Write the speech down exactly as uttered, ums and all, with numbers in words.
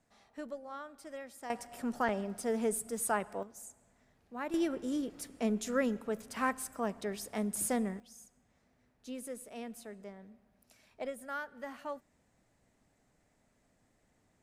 who belonged to their sect complained to his disciples, "Why do you eat and drink with tax collectors and sinners?" Jesus answered them, "It is not the healthy